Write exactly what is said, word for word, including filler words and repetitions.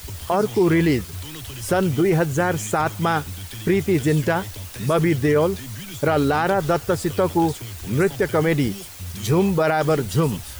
अर्को रिलिज सन् दुई हजार सातमा प्रीति जिन्टा, बबी देओल र लारा दत्तसितको नृत्य कमेडी झुम बराबर झुम